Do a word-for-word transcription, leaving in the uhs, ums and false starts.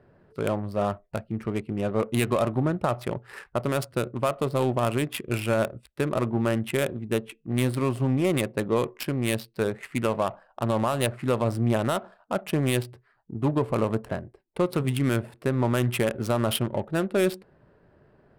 stoją za takim człowiekiem i jego, jego argumentacją. Natomiast warto zauważyć, że w tym argumencie widać niezrozumienie tego, czym jest chwilowa anomalia, chwilowa zmiana, a czym jest długofalowy trend. To, co widzimy w tym momencie za naszym oknem, to jest